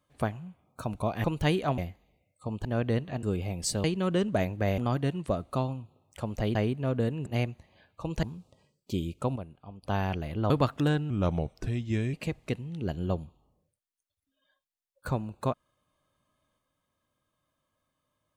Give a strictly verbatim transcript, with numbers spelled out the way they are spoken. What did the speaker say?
vắng, không có ai, không thấy ông bè, không thấy nói đến anh người hàng xóm, thấy nói đến bạn bè, nói đến vợ con, không thấy thấy nói đến em, không thấy, chỉ có mình ông ta lẻ loi bật lên là một thế giới khép kín lạnh lùng. Không có